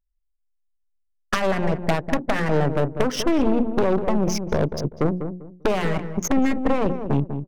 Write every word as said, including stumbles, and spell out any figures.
Αλλά μετά κατάλαβε πόσο ηλίθια ήταν η σκέψη του και άρχισε να τρέχει.